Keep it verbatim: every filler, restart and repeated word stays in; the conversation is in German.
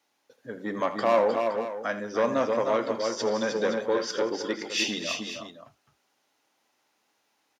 wie Macau eine Sonderverwaltungszone der Volksrepublik China.